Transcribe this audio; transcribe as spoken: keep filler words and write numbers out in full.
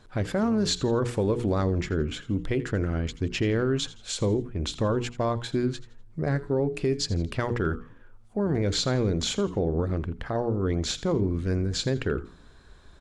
I found the store full of loungers who patronized the chairs, soap and starch boxes, mackerel kits and counter, forming a silent circle round a towering stove in the center.